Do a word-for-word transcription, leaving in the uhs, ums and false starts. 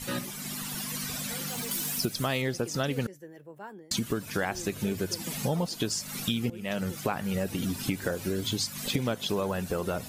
So to my ears, that's not even a super drastic move. That's almost just evening out and flattening out the E Q card. There's just too much low-end build-up.